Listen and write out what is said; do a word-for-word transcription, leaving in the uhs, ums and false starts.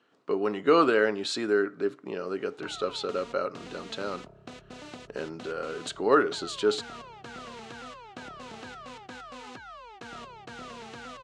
But when you go there and you see their, they've, you know, they got their stuff set up out in downtown, and uh, it's gorgeous. It's just